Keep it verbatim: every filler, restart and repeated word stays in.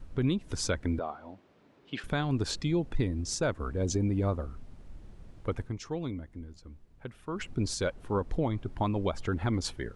Beneath the second dial, he found the steel pin severed as in the other, but the controlling mechanism had first been set for a point upon the western hemisphere.